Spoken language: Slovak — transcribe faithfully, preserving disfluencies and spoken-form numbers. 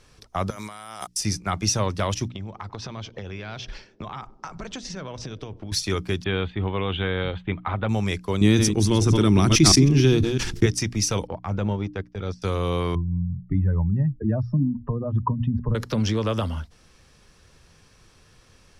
Adama si napísal ďalšiu knihu Ako sa máš, Eliáš. No a, a prečo si sa vlastne do toho pustil, keď si hovoril, že s tým Adamom je koniec? Ozval sa teda mladší syn, že keď si písal o Adamovi, tak teraz uh, píš aj o mne? Ja som povedal, že končím s projektom Život Adama.